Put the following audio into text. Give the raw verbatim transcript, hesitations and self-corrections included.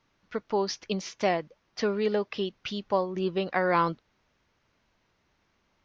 proposed instead to relocate people living around